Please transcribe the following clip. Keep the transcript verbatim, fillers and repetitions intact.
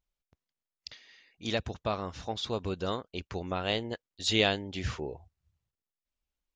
Il a pour parrain François Bodin et pour marraine Jehanne Dufour.